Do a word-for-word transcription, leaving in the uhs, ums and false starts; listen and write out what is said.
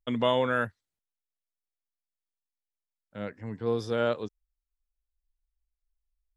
on the boner. Uh, can we close that? Let's